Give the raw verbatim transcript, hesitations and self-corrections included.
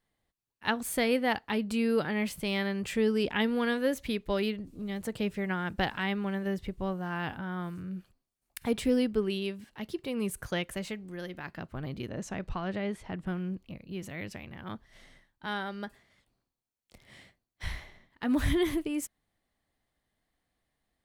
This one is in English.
I'll say that I do understand, and truly, I'm one of those people, you, you know, it's okay if you're not, but I'm one of those people that, um, I truly believe, I keep doing these clicks. I should really back up when I do this. So I apologize, headphone users right now. Um, I'm one of these